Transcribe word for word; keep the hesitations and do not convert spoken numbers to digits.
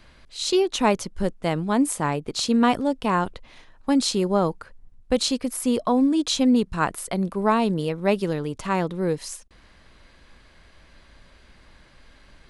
She had tried to put them one side that she might look out when she awoke, but she could see only chimney pots and grimy, irregularly tiled roofs.